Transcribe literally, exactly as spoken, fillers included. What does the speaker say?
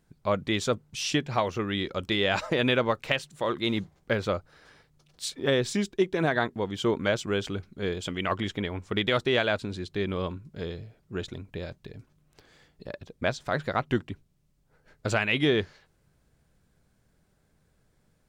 og det er så shithousery, og det er jeg netop at kaste folk ind i, altså, øh, sidst, ikke den her gang, hvor vi så Mads wrestle, øh, som vi nok lige skal nævne, fordi det er også det, jeg har lært siden sidst, det er noget om øh, wrestling, det er, at, øh, ja, at Mads faktisk er ret dygtig. Altså, han er ikke...